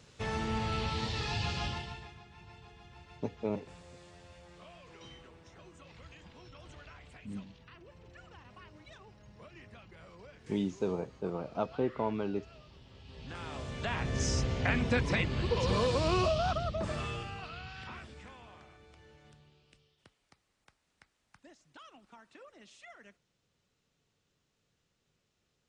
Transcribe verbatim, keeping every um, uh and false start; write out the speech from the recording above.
Oui, c'est vrai, c'est vrai. Après, quand on me laisse... That's entertainment. This Donald cartoon is sure to...